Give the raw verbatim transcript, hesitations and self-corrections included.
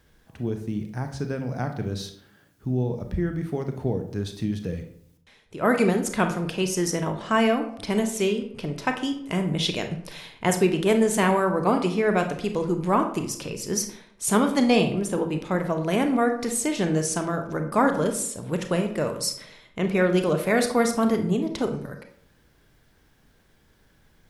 with the accidental activists who will appear before the court this Tuesday. The arguments come from cases in Ohio, Tennessee, Kentucky, and Michigan. As we begin this hour, we're going to hear about the people who brought these cases, some of the names that will be part of a landmark decision this summer, regardless of which way it goes. N P R Legal Affairs correspondent Nina Totenberg.